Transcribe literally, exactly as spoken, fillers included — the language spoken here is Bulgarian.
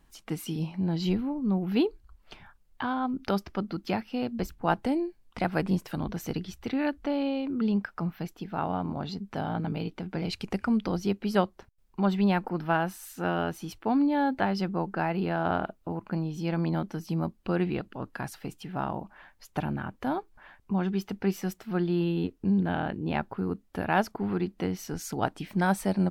участниците си на живо, на уви. А достъпът до тях е безплатен. Трябва единствено да се регистрирате. Линка към фестивала може да намерите в бележките към този епизод. Може би някой от вас а, си спомня, даже България организира миналата зима първия подкаст фестивал в страната. Може би сте присъствали на някои от разговорите с Латиф Насер,